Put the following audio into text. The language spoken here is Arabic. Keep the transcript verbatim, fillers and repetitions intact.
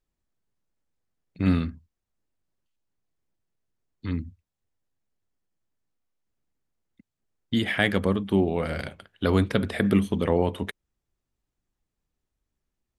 امم. امم. في حاجة برضو، آه، لو انت بتحب الخضروات